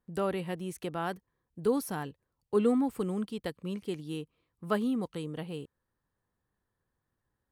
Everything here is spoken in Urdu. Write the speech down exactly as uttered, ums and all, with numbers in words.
دور حدیث کے بعد دو سال علوم و فنون کی تکمیل کے لیے وہیں مقیم رہے ۔